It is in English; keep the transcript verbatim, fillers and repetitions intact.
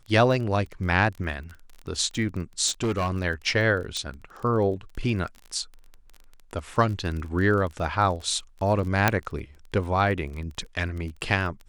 Yelling like madmen, the students stood on their chairs and hurled peanuts, the front and rear of the house automatically dividing into enemy camp